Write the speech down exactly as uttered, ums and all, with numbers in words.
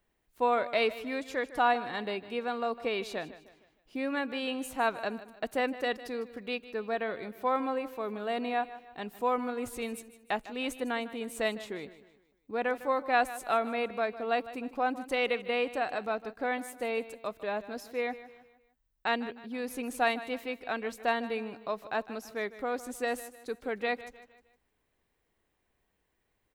for a future time and a given location. Human beings have um, attempted to predict the weather informally for millennia and formally since at least the nineteenth century. Weather forecasts are made by collecting quantitative data about the current state of the atmosphere and using scientific understanding of atmospheric processes to project